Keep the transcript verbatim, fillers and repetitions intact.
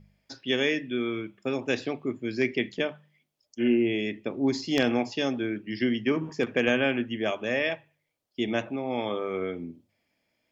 inspiré de présentations que faisait quelqu'un qui est aussi un ancien de, du jeu vidéo, qui s'appelle Alain Le Diverdère, qui est maintenant euh,